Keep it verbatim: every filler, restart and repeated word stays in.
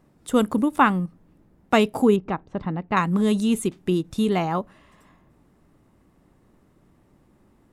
ชวนคุณผู้ฟังไปคุยกับสถานการณ์เมื่อยี่สิบปีที่แล้ว